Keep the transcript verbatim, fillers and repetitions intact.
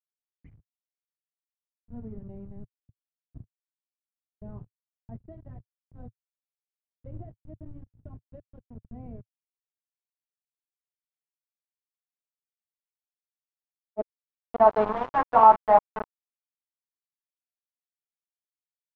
whatever your name is. Now, I say that because they had given you some biblical name. Now, they made their God better.